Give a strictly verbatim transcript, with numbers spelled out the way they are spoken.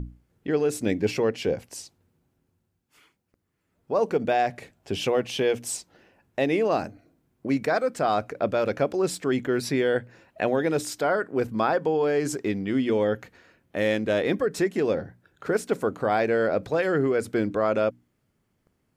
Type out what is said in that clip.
You're listening to Short Shifts. Welcome back to Short Shifts. And Elon, we got to talk about a couple of streakers here, and we're going to start with my boys in New York, and uh, in particular, Christopher Kreider, a player who has been brought up